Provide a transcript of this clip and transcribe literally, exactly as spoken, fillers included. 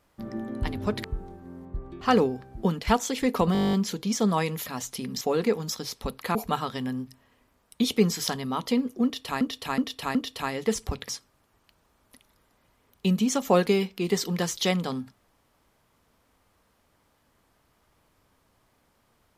Eine Pod- Hallo und herzlich willkommen zu dieser neuen Fast-Teams-Folge unseres Podcast-Buchmacherinnen. Ich bin Susanne Martin und Teil, Teil, Teil, Teil des Podcasts. In dieser Folge geht es um das Gendern.